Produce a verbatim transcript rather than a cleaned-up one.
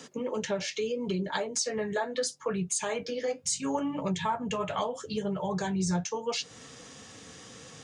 Landespolizeibehörden unterstehen den einzelnen Landespolizeidirektionen und haben dort auch ihren organisatorischen